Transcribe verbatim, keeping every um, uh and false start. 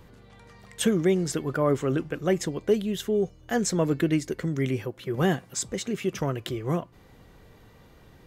Two rings that we'll go over a little bit later what they're used for, and some other goodies that can really help you out, especially if you're trying to gear up.